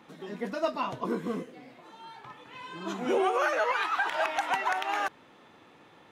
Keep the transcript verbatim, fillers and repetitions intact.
El que está tapado.